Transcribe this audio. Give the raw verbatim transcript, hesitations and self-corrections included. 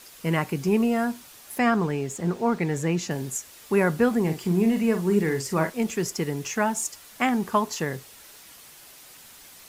In academia, families, and organizations, we are building a community of leaders who are interested in trust and culture.